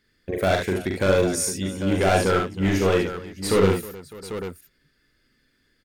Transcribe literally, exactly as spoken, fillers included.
manufacturers because you, you guys are usually sort of sort of